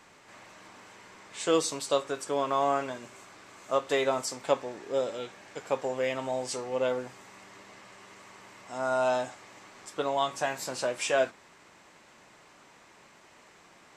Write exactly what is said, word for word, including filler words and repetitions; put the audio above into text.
show some stuff that's going on and update on some couple uh, a couple of animals or whatever. Uh, it's been a long time since I've shot